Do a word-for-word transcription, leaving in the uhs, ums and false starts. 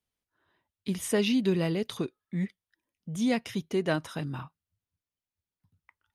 Il s'agit de la lettre U diacritée d'un tréma.